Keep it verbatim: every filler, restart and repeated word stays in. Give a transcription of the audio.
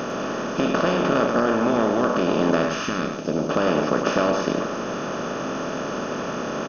He claimed to have earned more working in that shop than playing for Chelsea.